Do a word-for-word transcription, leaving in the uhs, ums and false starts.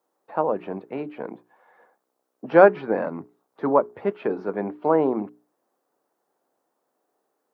intelligent agent. Judge, then, to what pitches of inflamed